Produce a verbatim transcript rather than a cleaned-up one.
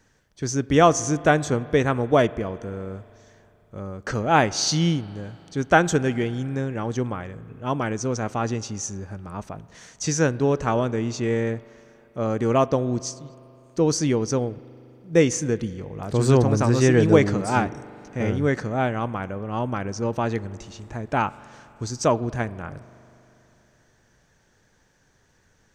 就是不要只是单纯被他们外表的呃可爱吸引的，就是单纯的原因呢，然后就买了，然后买了之后才发现其实很麻烦。其实很多台湾的一些呃流浪动物都是有这种类似的理由啦，都是我们这些人的无知，就是通常都是因为可爱，嗯、因为可爱，然后买了，然后买了之后发现可能体型太大，或是照顾太难。